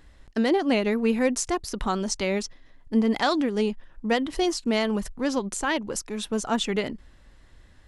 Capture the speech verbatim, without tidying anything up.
A minute later we heard steps upon the stairs, and an elderly, red-faced man with grizzled side whiskers was ushered in.